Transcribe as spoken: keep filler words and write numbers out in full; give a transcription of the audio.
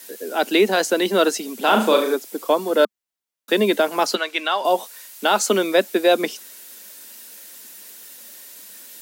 Athlet heißt ja nicht nur, dass ich einen Plan vorgesetzt bekomme oder Traininggedanken mache, sondern genau auch nach so einem Wettbewerb mich